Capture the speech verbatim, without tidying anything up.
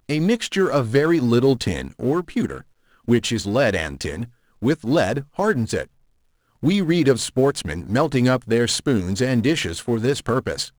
a mixture of very little tin or pewter, which is lead and tin, with lead hardens it. We read of sportsmen melting up their spoons and dishes for this purpose.